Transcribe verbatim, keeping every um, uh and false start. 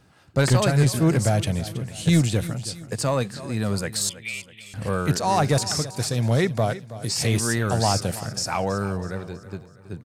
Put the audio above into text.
But it's good all Chinese like, food and bad Chinese food. Huge difference. It's all like, you know, it's like, or it's all, I guess, cooked the same way, but it tastes a lot different. Sour or whatever the, the, the